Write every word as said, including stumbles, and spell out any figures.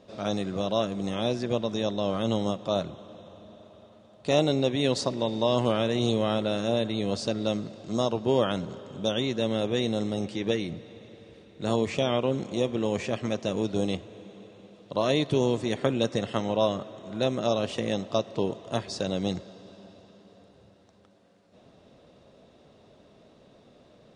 عن البراء بن عازب رضي الله عنهما قال: كان النبي صلى الله عليه وعلى آله وسلم مربوعا بعيد ما بين المنكبين، له شعر يبلغ شحمة أذنه، رأيته في حلة حمراء لم أر شيئا قط أحسن منه.